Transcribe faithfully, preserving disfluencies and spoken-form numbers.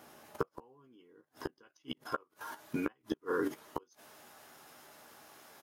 The following year, the Duchy of Magdeburg was